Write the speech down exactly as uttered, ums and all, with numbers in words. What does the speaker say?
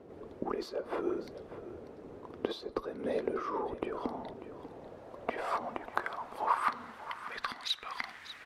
où les aveux de s'être aimés le jour durant, du fond du cœur profond mais transparent.